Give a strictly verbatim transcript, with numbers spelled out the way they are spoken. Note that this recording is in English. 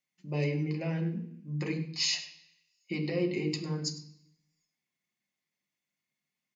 by Milan Bridge. He died eight months